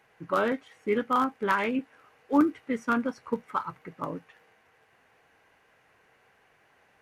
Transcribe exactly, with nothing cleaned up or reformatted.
Gold, Silber, Blei und besonders Kupfer abgebaut.